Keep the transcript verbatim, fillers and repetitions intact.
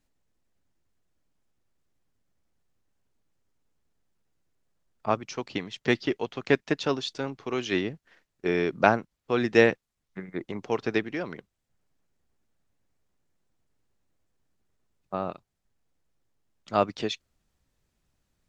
Abi çok iyiymiş. Peki AutoCAD'te çalıştığım projeyi e, ben Solid'e e, import edebiliyor muyum? Aa, abi keşke